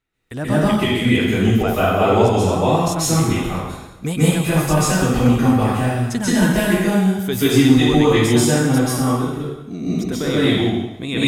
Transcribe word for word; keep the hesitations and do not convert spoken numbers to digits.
La banque que Q est revenue pour faire valoir vos avoirs sans vous les prendre. Mais, mais ils peuvent passer à votre premier compte bancaire. Tu sais, dans le temps, les gars, faisiez vos dépôts avec vos scènes dans l'absence. C'était bien beau.